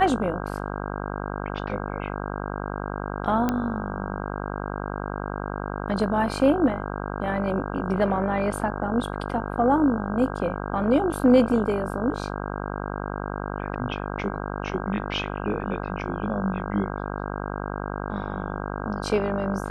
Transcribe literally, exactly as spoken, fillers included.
mı yoksa? Kitap var. Aa, acaba şey mi? Yani bir zamanlar yasaklanmış bir kitap falan mı? Ne ki? Anlıyor musun ne dilde yazılmış? Latince. Çok çok net bir şekilde Latince olduğunu anlayabiliyorum zaten. Aa, onu çevirmemiz